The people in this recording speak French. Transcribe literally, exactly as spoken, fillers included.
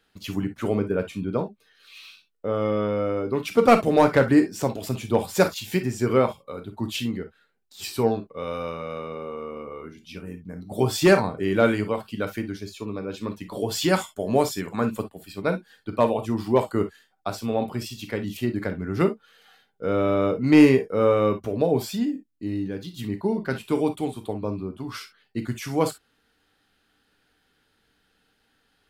qui voulait plus remettre de la thune dedans. Euh, donc tu peux pas pour moi accabler cent pour cent Tudor. Certes, il fait des erreurs euh, de coaching qui sont, euh, je dirais même grossières. Et là, l'erreur qu'il a fait de gestion de management est grossière. Pour moi, c'est vraiment une faute professionnelle de ne pas avoir dit aux joueurs que à ce moment précis, tu es qualifié de calmer le jeu. Euh, mais euh, pour moi aussi, et il a dit, Dimeco, quand tu te retournes sur ton banc de touche et que tu vois ce